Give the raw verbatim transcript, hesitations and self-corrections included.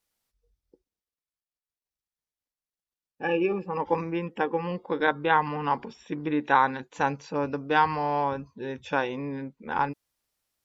Eh, io sono convinta comunque che abbiamo una possibilità, nel senso dobbiamo, eh, cioè, in-